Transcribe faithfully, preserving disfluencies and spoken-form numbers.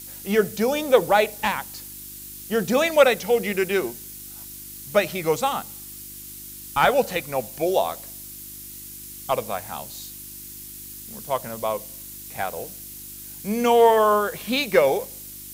You're doing the right act. You're doing what I told you to do. But he goes on. I will take no bullock out of thy house. We're talking about cattle. Nor he goat